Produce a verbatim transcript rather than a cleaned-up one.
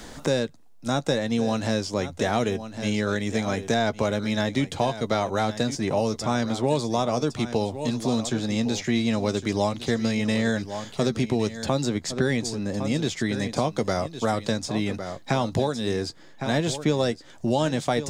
That not that anyone has like doubted me or anything like that, but I mean, I do talk about route density all the time, as well as a lot of other people, influencers in the industry, you know, whether it be Lawn Care Millionaire and other people with tons of experience in the, in the industry, and they talk about route density and how important it is. And I just feel like, one, if I